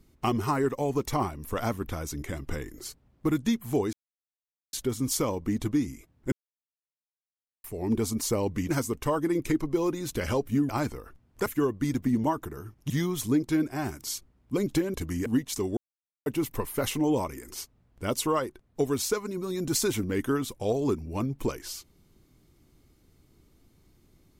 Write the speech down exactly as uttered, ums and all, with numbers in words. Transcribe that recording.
I'm hired all the time for advertising campaigns, but a deep voice doesn't sell B two B. And Form doesn't sell B two B. Has the targeting capabilities to help you either. If you're a B two B marketer, use LinkedIn ads. LinkedIn to be reach the world's largest professional audience. That's right, over seventy million decision makers all in one place.